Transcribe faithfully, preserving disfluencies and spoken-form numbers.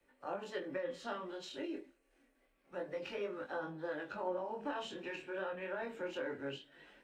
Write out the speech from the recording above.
I was in bed sound asleep when they came and uh, called all passengers put on your life preservers.